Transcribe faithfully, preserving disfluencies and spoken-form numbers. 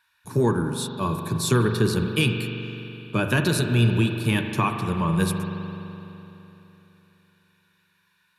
quarters of Conservatism, Incorporated. But that doesn't mean we can't talk to them on this